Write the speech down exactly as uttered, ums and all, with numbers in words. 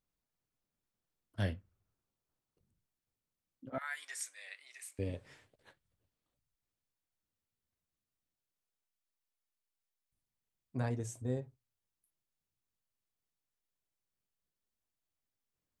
はい。ああ、いいですね。いいですね。ないですね。